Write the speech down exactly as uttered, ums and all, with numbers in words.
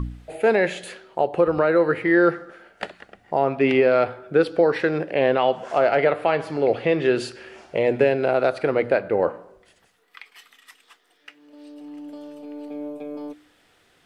Finished, I'll put them right over here on the uh, this portion, and I'll I, I got to find some little hinges, and then uh, that's going to make that door.